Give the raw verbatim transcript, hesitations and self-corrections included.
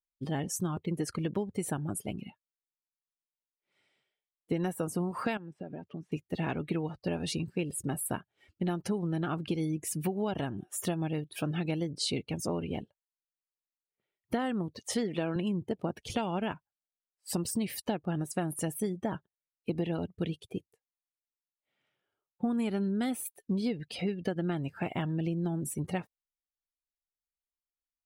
föräldrar snart inte skulle bo tillsammans längre. Det är nästan så hon skäms över att hon sitter här och gråter över sin skilsmässa medan tonerna av Griegs Våren strömmar ut från Högalidskyrkans orgel. Däremot tvivlar hon inte på att Klara, som snyftar på hennes vänstra sida, är berörd på riktigt. Hon är den mest mjukhudade människa Emily någonsin träffat.